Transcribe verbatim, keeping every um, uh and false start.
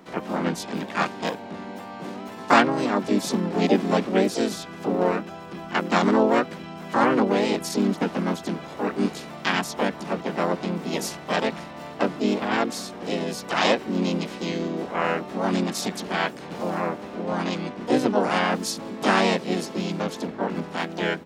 performance in the cockpit. Finally, I'll do some weighted leg raises for abdominal work. Far and away, it seems that the most important aspect of developing the aesthetic of the abs is diet, meaning if you are wanting a six-pack or wanting visible abs, diet is the most important factor.